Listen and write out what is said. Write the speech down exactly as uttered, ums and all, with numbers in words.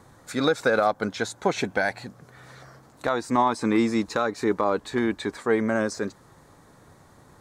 If you lift that up and just push it back, it goes nice and easy. It takes you about two to three minutes, and